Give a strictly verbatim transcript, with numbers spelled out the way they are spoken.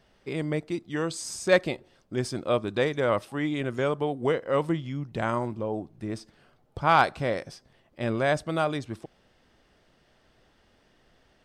and make it your second listen of the day. They are free and available wherever you download this podcast. And last but not least, before